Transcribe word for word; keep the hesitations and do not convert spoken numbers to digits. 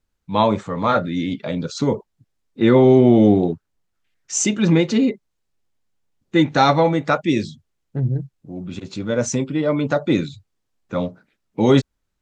mal informado, e ainda sou, eu simplesmente tentava aumentar peso. Uhum. O objetivo era sempre aumentar peso. Então, hoje